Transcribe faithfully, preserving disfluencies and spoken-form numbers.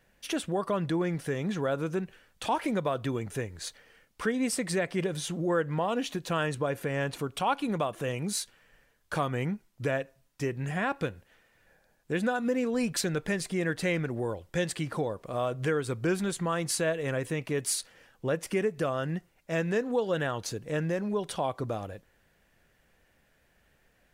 Let's just work on doing things rather than talking about doing things. Previous executives were admonished at times by fans for talking about things coming that didn't happen. There's not many leaks in the Penske Entertainment world, Penske Corp. Uh, there is a business mindset, and I think it's let's get it done, and then we'll announce it, and then we'll talk about it.